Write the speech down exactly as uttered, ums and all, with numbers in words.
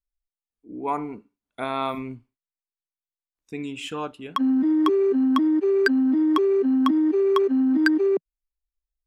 one um, thingy short here.